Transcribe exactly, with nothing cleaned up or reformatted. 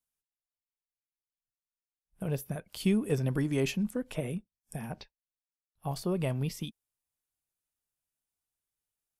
Notice that Q is an abbreviation for K, that. Also again we see